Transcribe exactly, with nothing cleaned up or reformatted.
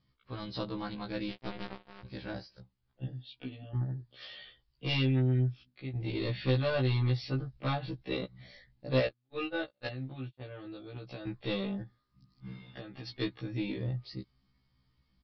poi non so, domani magari anche il resto. Eh, speriamo. Ehm, che dire, Ferrari messa da parte, Red Bull, Red Bull c'erano davvero tante, tante aspettative. Sì.